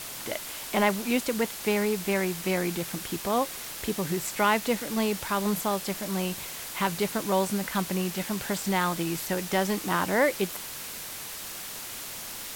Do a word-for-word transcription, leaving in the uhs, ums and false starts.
it. And I've used it with very, very, very different people, people who strive differently, problem solve differently, have different roles in the company, different personalities. So it doesn't matter. It's